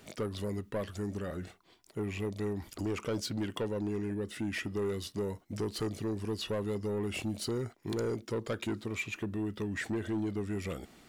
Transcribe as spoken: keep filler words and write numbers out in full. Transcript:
tak zwany Park and Drive, żeby mieszkańcy Mirkowa mieli łatwiejszy dojazd do, do centrum Wrocławia, do Oleśnicy, to takie troszeczkę były to uśmiechy i niedowierzanie.